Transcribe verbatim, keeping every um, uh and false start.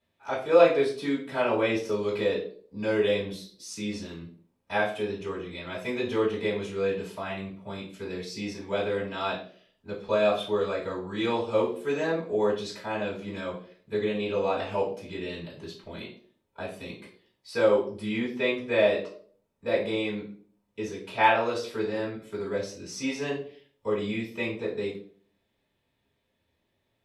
I feel like there's two kind of ways to look at Notre Dame's season after the Georgia game. I think the Georgia game was really a defining point for their season, whether or not the playoffs were like a real hope for them or just kind of, you know, they're going to need a lot of help to get in at this point, I think. So do you think that that game is a catalyst for them for the rest of the season, or do you think that they